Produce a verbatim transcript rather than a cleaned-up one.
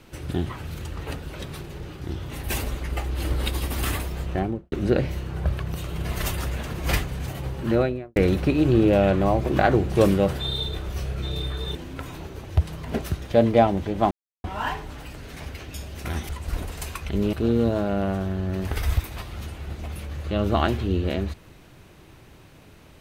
giá một triệu rưỡi. Nếu anh em để ý kỹ thì nó cũng đã đủ cườm rồi. Chân đeo một cái vòng. Anh em cứ uh, theo dõi thì em